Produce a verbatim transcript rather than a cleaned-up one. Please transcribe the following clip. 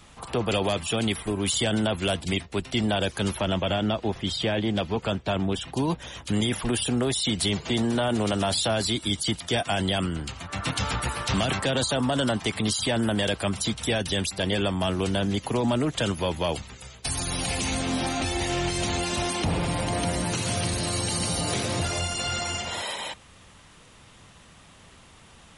Oktobra ho avy zao ny Florosianina Vladimir Poutine araka ny fanambarana ofisialy navoaka ny tany Moscou ny filosinao Xi Jinping no nanasa azy hitsidika any aminy. Maro karasa manana ny teknisianina miaraka amintsika James Daniel manoloana micro manolotra ny vaovao.